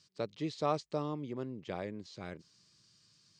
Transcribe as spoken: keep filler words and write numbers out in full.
ژٔتجی ساس تام یِمن جاین سارنٕے۔